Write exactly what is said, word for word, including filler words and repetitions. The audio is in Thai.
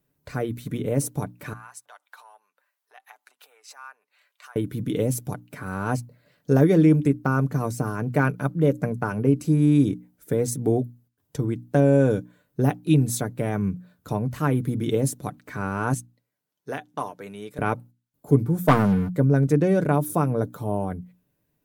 ไทย พี บี เอส พอดแคสต์ ดอท คอม และแอปพลิเคชัน Thai พี บี เอส Podcast แล้วอย่าลืมติดตามข่าวสารการอัปเดตต่างๆได้ที่ Facebook Twitter และ Instagram ของ Thai พี บี เอส Podcast และต่อไปนี้ครับคุณผู้ฟังกำลังจะได้รับฟังละคร